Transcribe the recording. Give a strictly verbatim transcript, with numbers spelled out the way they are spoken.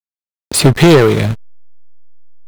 superior